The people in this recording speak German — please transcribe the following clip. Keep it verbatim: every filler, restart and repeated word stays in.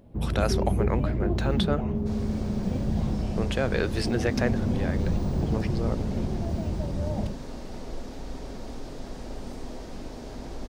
Och, da ist auch mein Onkel, meine Tante. Und ja, wir, wir sind eine sehr kleine Familie eigentlich, muss man schon sagen.